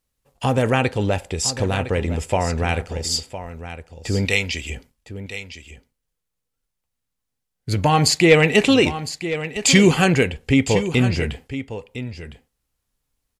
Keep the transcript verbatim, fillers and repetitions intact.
Are there radical leftists there collaborating radical with foreign radicals, with foreign radicals to endanger you? To endanger you. There's a bomb scare in Italy. Bomb scare in Italy. two hundred people two hundred injured. People injured.